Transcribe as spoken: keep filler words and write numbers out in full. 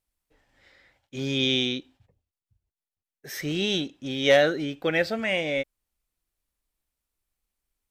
Y sí, y, ya- y con eso me